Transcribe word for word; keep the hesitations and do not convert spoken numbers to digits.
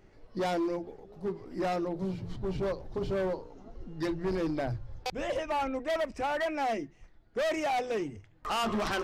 yaanu yaanu ku soo galbinaynaa bixi baanu garab taaganahay goor yaa leeyahay aad waxaan